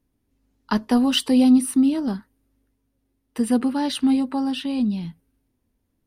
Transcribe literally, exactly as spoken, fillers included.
Оттого что я не смела? Ты забываешь мое положение.